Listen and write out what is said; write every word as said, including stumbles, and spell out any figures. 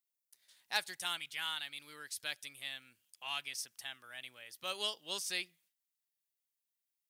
after Tommy John, I mean, we were expecting him August, September anyways. But we'll we'll see.